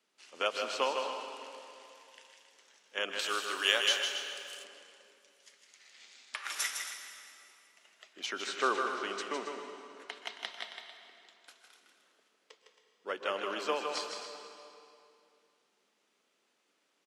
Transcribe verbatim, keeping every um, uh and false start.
of Epsom salt and observe the reaction. Be sure to stir with a clean spoon. Write down the results.